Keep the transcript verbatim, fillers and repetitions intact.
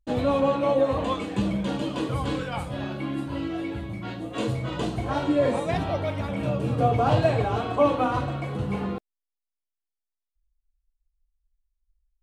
Ìdọ̀bálẹ̀ là ń kọ́ bá.